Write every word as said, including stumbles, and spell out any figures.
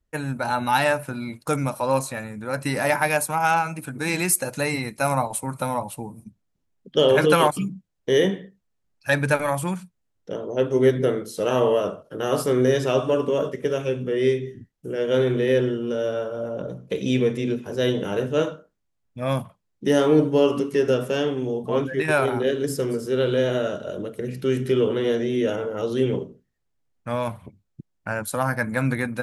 اللي بقى معايا في القمة خلاص، يعني دلوقتي أي حاجة اسمعها عندي في البلاي ليست هتلاقي تامر عاشور تامر عاشور. لا تحب تامر عاشور؟ مثلا ايه. تحب تامر عاشور؟ طب بحبه جدا الصراحة. هو أنا أصلا ليا ساعات برضه وقت كده أحب إيه الأغاني اللي هي الكئيبة دي الحزين عارفها. اه. دي هموت برضه كده فاهم. هو وكمان ده في أغنية اللي هي ليها. لسه منزلة اللي هي ما كرهتوش دي الأغنية دي يعني عظيمة. اه. يعني بصراحة كانت جامدة جدا.